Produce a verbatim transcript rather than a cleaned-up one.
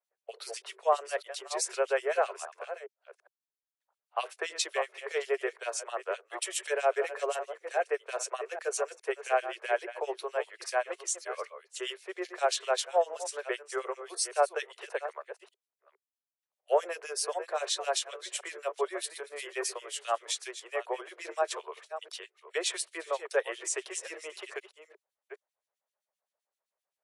otuz iki puanla ikinci sırada yer almakta. Hafta içi Benfica ile deplasmanda üç üç berabere kalan Inter deplasmanda kazanıp tekrar liderlik koltuğuna yükselmek istiyor. Keyifli bir karşılaşma olmasını bekliyorum bu stadda iki takımın. Oynadığı son karşılaşma üç bir Napoli üstünlüğü ile sonuçlanmıştı. Yine gollü bir maç olur. iki beş yüz bir nokta elli sekiz yirmi iki kırk